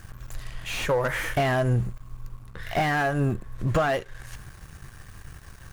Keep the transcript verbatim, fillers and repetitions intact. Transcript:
Sure. And, and, but